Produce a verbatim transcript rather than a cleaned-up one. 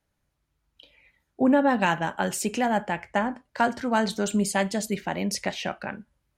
Una vegada el cicle detectat, cal trobar els dos missatges diferents que xoquen.